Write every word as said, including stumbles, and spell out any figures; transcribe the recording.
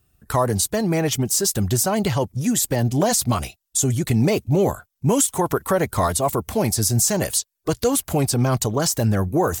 card and spend management system designed to help you spend less money so you can make more. Most corporate credit cards offer points as incentives, but those points amount to less than their worth